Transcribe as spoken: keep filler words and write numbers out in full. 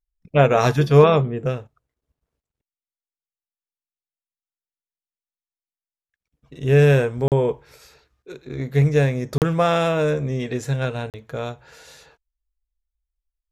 나를 아주 좋아합니다. 예, 뭐 굉장히 둘만이 이렇게 생활하니까